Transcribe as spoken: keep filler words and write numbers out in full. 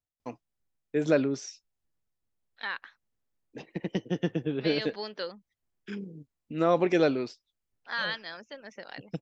Es la luz. Ah. Medio punto. No, porque es la luz. Ah, no, ese no se vale.